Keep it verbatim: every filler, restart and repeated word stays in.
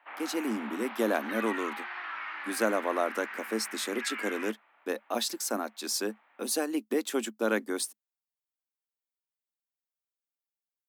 Geceleyin bile gelenler olurdu. Güzel havalarda kafes dışarı çıkarılır ve açlık sanatçısı özellikle çocuklara gösterilirdi.